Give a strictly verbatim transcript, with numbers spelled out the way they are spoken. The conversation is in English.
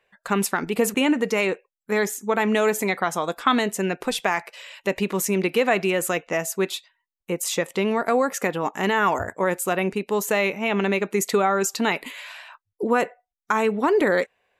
comes from. Because at the end of the day, there's what I'm noticing across all the comments and the pushback that people seem to give ideas like this, which it's shifting a work schedule an hour, or it's letting people say, hey, I'm going to make up these two hours tonight. What I wonder